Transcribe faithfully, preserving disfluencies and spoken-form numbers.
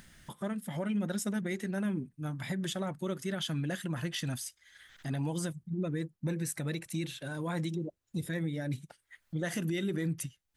مؤخرا في حوار المدرسه ده بقيت ان انا ما بحبش العب كوره كتير عشان من الاخر ما احرجش نفسي. يعني مؤاخذه في الكلمه، بقيت بلبس كباري كتير، آه، واحد يجي يوقفني، فاهم يعني؟ من الاخر بيقل بقيمتي.